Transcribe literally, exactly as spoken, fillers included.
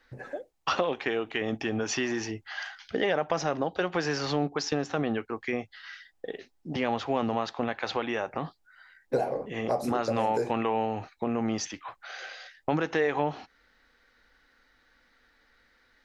Ok, ok, entiendo. Sí, sí, sí. Puede llegar a pasar, ¿no? Pero pues esas son cuestiones también, yo creo que, eh, digamos, jugando más con la casualidad, ¿no? Claro, Eh, más no absolutamente. con lo, con lo místico. Hombre, te dejo.